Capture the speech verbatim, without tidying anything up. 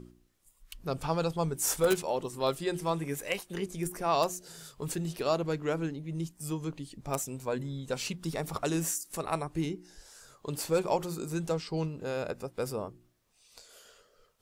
Dann fahren wir das mal mit zwölf Autos, weil vierundzwanzig ist echt ein richtiges Chaos und finde ich gerade bei Gravel irgendwie nicht so wirklich passend, weil die, da schiebt dich einfach alles von A nach B und zwölf Autos sind da schon äh, etwas besser.